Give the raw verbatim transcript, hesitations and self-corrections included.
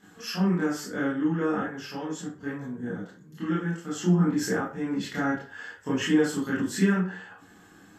schon, dass äh, Lula eine Chance bringen wird. Lula wird versuchen, diese Abhängigkeit von China zu reduzieren.